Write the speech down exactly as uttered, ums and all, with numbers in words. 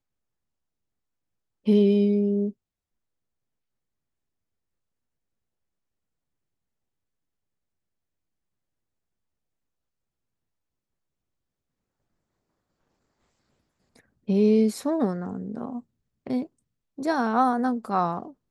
へえ。ええ、そうなんだ。え、じゃあ、なんか、